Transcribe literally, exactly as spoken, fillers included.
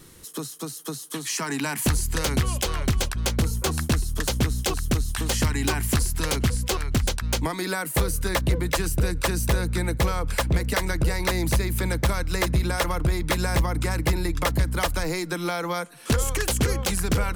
Fıs fıs fıs fıs şariler fıstık. Fıs fıs fıs fıs fıs fıs fıs fıs şariler fıstık. Mamiler fıstık gibi cıstık cıstık in the club. Mekanda gangleyim safe in the cut. Lady'ler var baby'ler var gerginlik. Bak etrafta hater'lar var. Sküt sküt gizli perde